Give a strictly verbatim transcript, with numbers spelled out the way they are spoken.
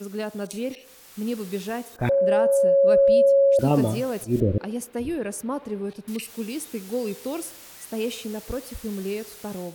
взгляд на дверь, мне бы бежать, драться, вопить, что-то делать, а я стою и рассматриваю этот мускулистый голый торс, стоящий напротив и млеет второго.